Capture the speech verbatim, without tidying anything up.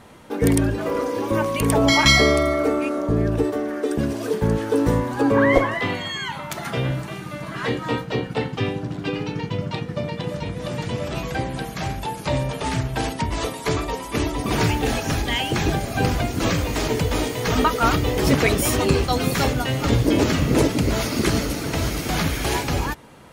Si Percy.